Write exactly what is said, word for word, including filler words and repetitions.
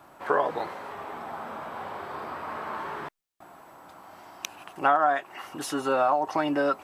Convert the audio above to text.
problem. Alright, this is uh, all cleaned up.